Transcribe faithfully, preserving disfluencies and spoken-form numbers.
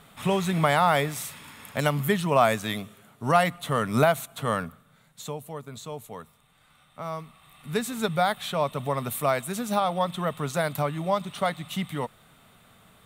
closing my eyes, and I'm visualizing right turn, left turn, so forth and so forth. Um, this is a back shot of one of the flights. This is how I want to represent how you want to try to keep your